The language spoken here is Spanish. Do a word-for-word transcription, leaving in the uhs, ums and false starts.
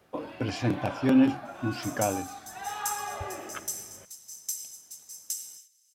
Presentaciones musicales